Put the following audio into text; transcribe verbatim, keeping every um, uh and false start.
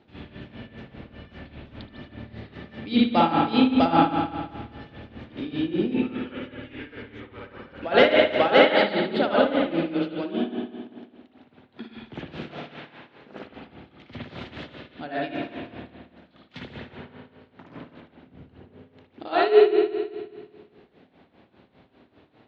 Pipa, pipa. Y... Vale, vale, se escucha, vale, los ponía. Vale, aquí. ¡Ay!